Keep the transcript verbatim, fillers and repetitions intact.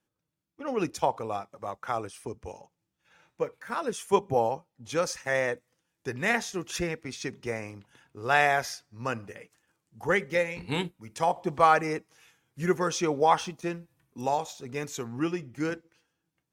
we don't really talk a lot about college football. But college football just had the national championship game last Monday. Great game. Mm-hmm. We talked about it. University of Washington lost against a really good